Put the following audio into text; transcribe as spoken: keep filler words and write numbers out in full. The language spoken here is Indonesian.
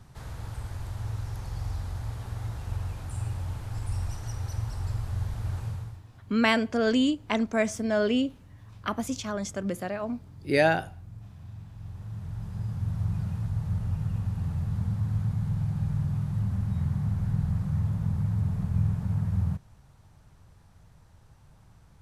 Mentally and personally, apa sih challenge terbesarnya Om? Ya,